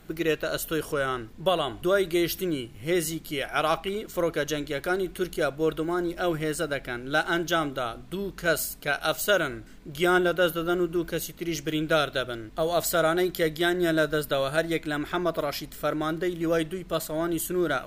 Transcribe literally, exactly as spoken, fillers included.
بگرێتە ئەستۆی خۆیان. بەڵام دوای گەیشتنی هێزێکی عێراقی فڕۆکە جەنگیەکانی تورکیا بۆردومانی ئەو هێزە دەکەن. لە ئەنجامدا دوو کەس کە ئەفسەرن گیان لەدەست دەدەن و دوو کەسی تریش بریندار دەبن. ئەو ئەفسەرانەی کە گیانیان لەدەستداوە هەر یەک لە محەممەد ڕەشید فەرماندەی لیوای دووی پاسەوانی سنوورە